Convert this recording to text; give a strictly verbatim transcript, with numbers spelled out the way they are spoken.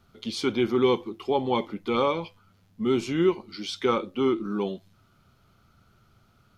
qui se développe trois mois plus tard, mesure jusqu'à de long.